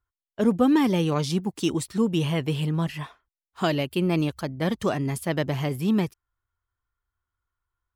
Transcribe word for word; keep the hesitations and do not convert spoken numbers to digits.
ربما لا يعجبك أسلوبي هذه المرة، ولكنني قدرت أن سبب هزيمتي